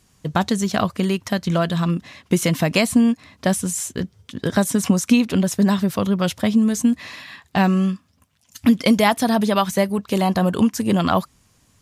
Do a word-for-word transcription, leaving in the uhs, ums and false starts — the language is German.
Debatte sich ja auch gelegt hat. Die Leute haben ein bisschen vergessen, dass es Rassismus gibt und dass wir nach wie vor drüber sprechen müssen. Und in der Zeit habe ich aber auch sehr gut gelernt, damit umzugehen und auch